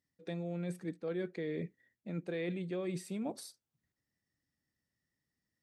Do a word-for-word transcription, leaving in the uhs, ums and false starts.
tengo un escritorio que entre él y yo hicimos